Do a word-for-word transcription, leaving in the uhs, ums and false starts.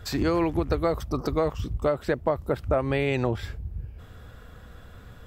Joulukuuta kaksituhattakaksikymmentäkaksi ja pakkasta miinus.